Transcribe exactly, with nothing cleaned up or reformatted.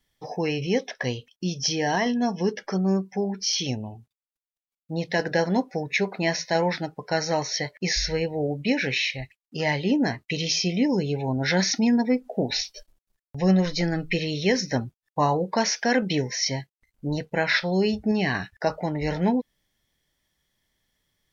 сухой веткой идеально вытканную паутину. Не так давно паучок неосторожно показался из своего убежища, и Алина переселила его на жасминовый куст. Вынужденным переездом паук оскорбился. Не прошло и дня, как он вернулся